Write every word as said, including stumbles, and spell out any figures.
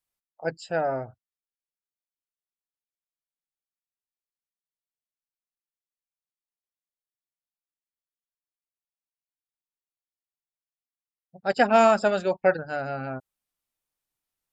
अच्छा। अच्छा हाँ, समझ गया, फट, हाँ हाँ हाँ।